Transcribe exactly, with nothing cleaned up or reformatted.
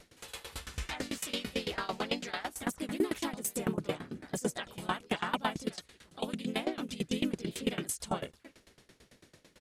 C W R Wedding Dress. Das Gewinnerkleid ist sehr modern. Es ist akkurat gearbeitet, originell und die Idee mit den Federn ist toll.